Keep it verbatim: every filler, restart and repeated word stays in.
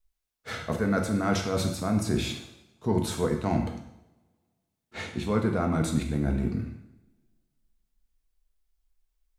Auf der Nationalstraße zwanzig, kurz vor Étampes. Ich wollte damals nicht länger leben.